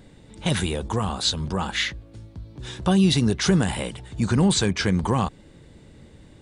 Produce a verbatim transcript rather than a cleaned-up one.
heavier grass and brush. By using the trimmer head, you can also trim grass